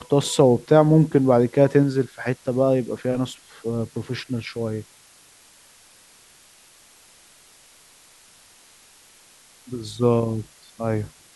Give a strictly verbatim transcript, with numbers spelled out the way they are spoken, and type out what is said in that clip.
مختصة وبتاع، ممكن بعد كده تنزل في حتة بقى يبقى فيها ناس بروفيشنال شوية. بالظبط. ايوه.